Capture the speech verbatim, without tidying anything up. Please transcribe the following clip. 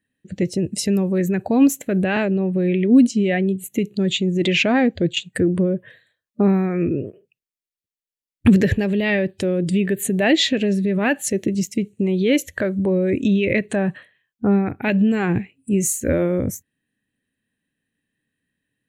Вот эти все новые знакомства, да, новые люди, они действительно очень заряжают, очень как бы э, вдохновляют двигаться дальше, развиваться. Это действительно есть, как бы, и это э, одна из э,